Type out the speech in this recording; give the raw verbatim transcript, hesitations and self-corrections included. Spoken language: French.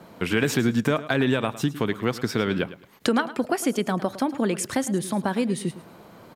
Je laisse les auditeurs aller lire l'article pour découvrir ce que cela veut dire. Thomas, pourquoi c'était important pour l'Express de s'emparer de ce...